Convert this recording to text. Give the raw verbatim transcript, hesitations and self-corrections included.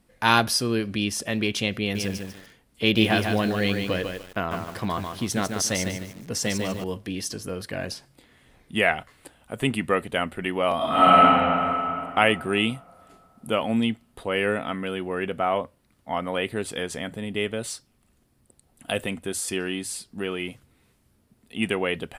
absolute beasts, N B A champions, and A D has one ring, but um, come on, he's not the same the same level of beast as those guys. Yeah, I think you broke it down pretty well. Um, I agree. The only player I'm really worried about on the Lakers is Anthony Davis. I think this series really, either way, dep-